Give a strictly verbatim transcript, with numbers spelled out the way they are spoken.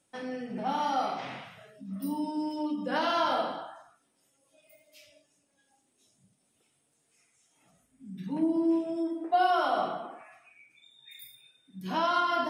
अंध, दूध, धूप, ध